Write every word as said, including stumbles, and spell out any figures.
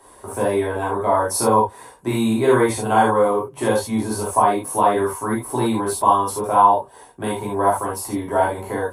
for failure in that regard. So the iteration that I wrote just uses a fight, flight, or free, flee response without making reference to driving character.